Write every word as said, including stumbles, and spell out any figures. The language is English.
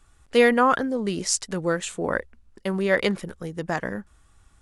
They are not in the least the worse for it, and we are infinitely the better.